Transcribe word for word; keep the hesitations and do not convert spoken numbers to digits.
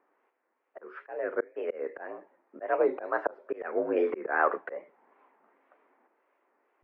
Euskal errepideetan berrogeita hamazazpi lagun hil dira aurten.